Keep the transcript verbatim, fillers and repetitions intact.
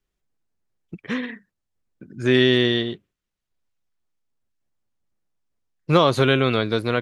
Sí. No, solo el uno, el dos no lo